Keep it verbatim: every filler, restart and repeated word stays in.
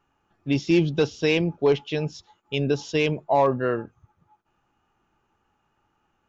receives the same questions in the same order.